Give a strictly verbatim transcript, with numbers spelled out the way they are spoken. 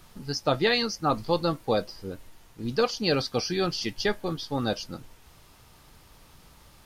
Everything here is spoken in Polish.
wystawiając nad wodę płetwy, widocznie rozkoszując się ciepłem słonecznym.